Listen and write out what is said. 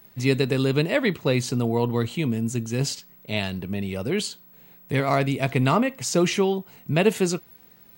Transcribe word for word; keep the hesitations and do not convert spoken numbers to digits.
The idea that they live in every place in the world where humans exist, and many others. There are the economic, social, metaphysical,